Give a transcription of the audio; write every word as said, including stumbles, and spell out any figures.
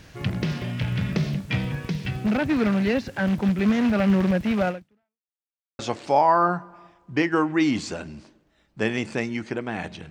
Rafi Granollers, en compliment de la normativa electoral. There's a far bigger reason than anything you could imagine.